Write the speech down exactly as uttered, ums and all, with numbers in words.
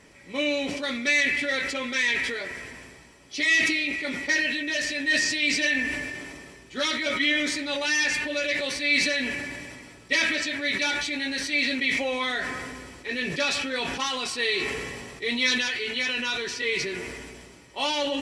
Move from mantra to mantra, chanting competitiveness in this season, drug abuse in the last political season, deficit reduction in the season before, and industrial policy in yet, in yet another season. All the